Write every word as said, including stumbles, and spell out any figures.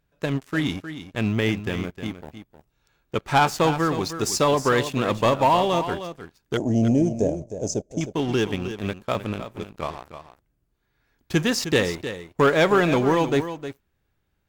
them free and made them a people. The Passover was the celebration above all others that renewed them as a people living in a covenant with God. To this day, wherever in the world they